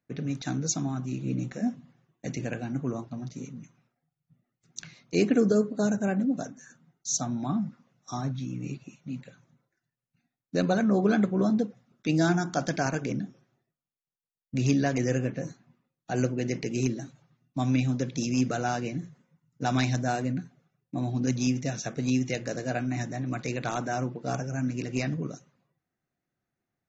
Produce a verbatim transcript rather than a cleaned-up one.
අපිට මේ ඡන්ද සමාධිය කියන එක ඇති කරගන්න පුළුවන්කම තියෙනවා. ඒකට උදව්පකාර කරන්නේ මොකද්ද? සම්මා ආජීවය කියන එක. දැන් බලන්න ඕගලන්ට පුළුවන් ද පිඟානක් අතට අරගෙන ගිහිල්ලා ගෙදරකට අල්ලපු ගෙදරට ගිහිල්ලා මම මේ හොඳ ටීවී බලාගෙන ළමයි හදාගෙන මම හොඳ ජීවිතයක් සැප ජීවිතයක් ගත කරන්න හදන්නේ මට ඒකට ආධාර උපකාර කරන්න කියලා කියන්න පුළුවන්.